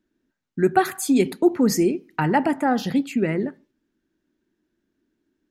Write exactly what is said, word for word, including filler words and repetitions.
Le parti est opposé à l'abattage rituel.